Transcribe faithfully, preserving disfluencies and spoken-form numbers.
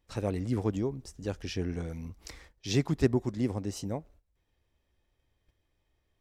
à travers les livres audio, c'est-à-dire que je le, j'écoutais beaucoup de livres en dessinant.